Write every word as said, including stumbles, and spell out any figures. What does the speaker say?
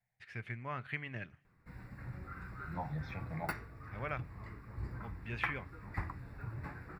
Est-ce que ça fait de moi un criminel? Non, bien sûr que non. Ben voilà. Bon, bien sûr.